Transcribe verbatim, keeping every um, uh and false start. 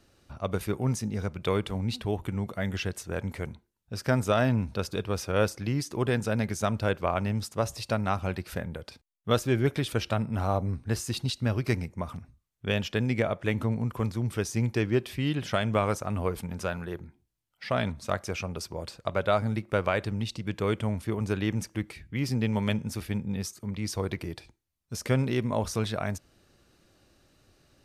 aber für uns in ihrer Bedeutung nicht hoch genug eingeschätzt werden können. Es kann sein, dass du etwas hörst, liest oder in seiner Gesamtheit wahrnimmst, was dich dann nachhaltig verändert. Was wir wirklich verstanden haben, lässt sich nicht mehr rückgängig machen. Wer in ständiger Ablenkung und Konsum versinkt, der wird viel Scheinbares anhäufen in seinem Leben. Schein, sagt's ja schon das Wort, aber darin liegt bei weitem nicht die Bedeutung für unser Lebensglück, wie es in den Momenten zu finden ist, um die es heute geht. Es können eben auch solche Einzelheiten